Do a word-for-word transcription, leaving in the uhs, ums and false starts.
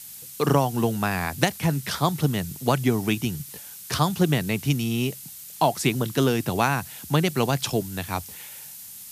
รองลงมา that can complement what you're reading complement ในที่นี้ออกเสียงเหมือนกันเลยแต่ว่าไม่ได้แปลว่าชมนะครับ